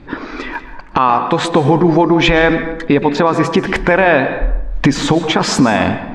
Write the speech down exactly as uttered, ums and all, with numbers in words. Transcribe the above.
A to z toho důvodu, že je potřeba zjistit, které ty současné